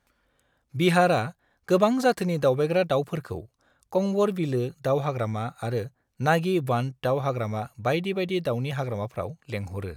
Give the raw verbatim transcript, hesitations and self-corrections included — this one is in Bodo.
बिहारआ गोबां जाथोनि दावबायग्रा दावफोरखौ कंवर बिलो दाव हाग्रामा आरो नागी बांध दाव हाग्रामा बायदि बायदि दावनि हाग्रामाफ्राव लेंहरो।